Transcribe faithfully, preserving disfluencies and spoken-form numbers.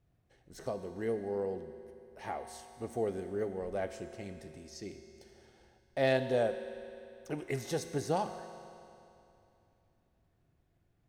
It's called the Real World House, before the Real World actually came to D C. And uh, it, it's just bizarre.